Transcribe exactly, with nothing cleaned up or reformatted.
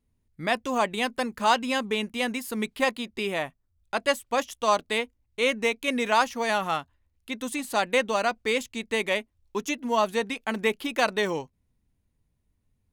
ਮੈਂ ਤੁਹਾਡੀਆਂ ਤਨਖਾਹ ਦੀਆਂ ਬੇਨਤੀਆਂ ਦੀ ਸਮੀਖਿਆ ਕੀਤੀ ਹੈ, ਅਤੇ ਸਪੱਸ਼ਟ ਤੌਰ 'ਤੇ, ਇਹ ਦੇਖ ਕੇ ਨਿਰਾਸ਼ ਹੋਇਆ ਹਾਂ ਕਿ ਤੁਸੀਂ ਸਾਡੇ ਦੁਆਰਾ ਪੇਸ਼ ਕੀਤੇ ਗਏ ਉਚਿਤ ਮੁਆਵਜ਼ੇ ਦੀ ਅਣਦੇਖੀ ਕਰਦੇ ਹੋ।